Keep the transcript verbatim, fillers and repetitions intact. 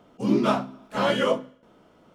음악 가요